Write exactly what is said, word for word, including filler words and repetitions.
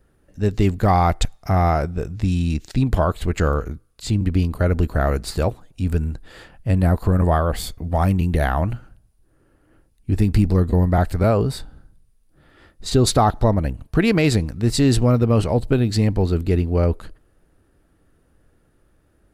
that they've got uh, the, the theme parks, which are seem to be incredibly crowded still, even, and now coronavirus winding down. You think people are going back to those? Still stock plummeting. Pretty amazing. This is one of the most ultimate examples of getting woke.